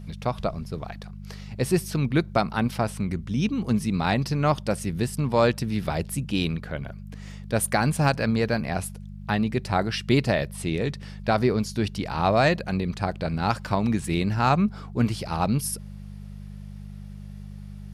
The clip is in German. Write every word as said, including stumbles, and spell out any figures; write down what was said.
eine Tochter und so weiter. Es ist zum Glück beim Anfassen geblieben und sie meinte noch, dass sie wissen wollte, wie weit sie gehen könne. Das Ganze hat er mir dann erst einige Tage später erzählt, da wir uns durch die Arbeit an dem Tag danach kaum gesehen haben und ich abends